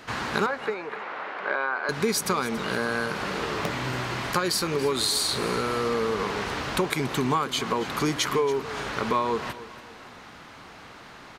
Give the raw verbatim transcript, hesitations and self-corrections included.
And I think uh, at this time uh, Tyson was uh, talking too much about Klitschko, about